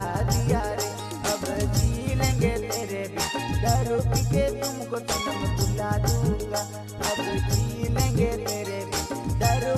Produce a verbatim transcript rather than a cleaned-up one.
दिया रे, अब जी लेंगे तेरे दारू पी के तुमको सनम भुला दूंगा, अब जी लेंगे तेरे दारू